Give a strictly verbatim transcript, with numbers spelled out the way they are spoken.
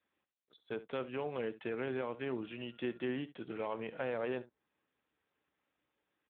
Cet avion a été réservé aux unités d'élite de l'armée aérienne.